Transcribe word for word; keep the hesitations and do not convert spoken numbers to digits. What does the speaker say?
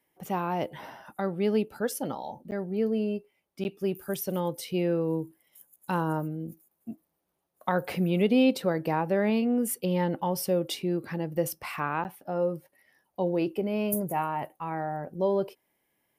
that are really personal. They're really deeply personal to um, our community, to our gatherings, and also to kind of this path of awakening that our Lola